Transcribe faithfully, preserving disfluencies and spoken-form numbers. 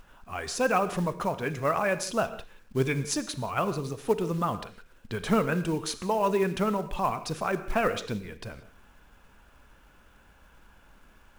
I set out from a cottage where I had slept, within six miles of the foot of the mountain, determined to explore the internal parts if I perished in the attempt.